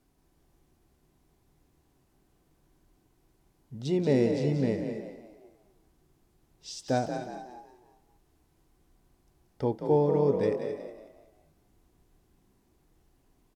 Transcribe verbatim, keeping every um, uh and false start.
じめじめしたところで